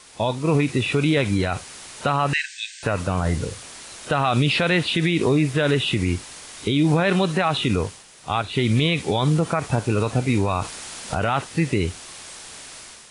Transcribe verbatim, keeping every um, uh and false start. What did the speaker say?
অগ্র হইতে সরিয়া গিয়া তাহাদের পশ্চাৎ দাঁড়াইল। তাহা মিশরের শিবির ও ইসরায়েলের শিবির এই উভয়ের মধ্যে আসিল, আর সেই মেঘ ও অন্ধকার থাকিল, তথাপি উহা রাত্রিতে